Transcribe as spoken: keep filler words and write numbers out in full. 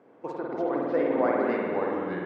Most important thing right now for you